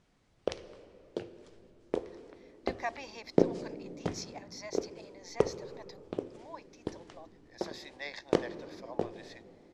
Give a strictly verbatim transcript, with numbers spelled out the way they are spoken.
De K P heeft ook een editie uit zestien eenenzestig met een mooi titelblad. zestien negenendertig veranderde zin.